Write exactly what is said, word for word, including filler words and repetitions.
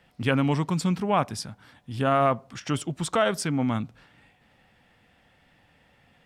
Я не можу концентруватися. Я щось упускаю в цей момент.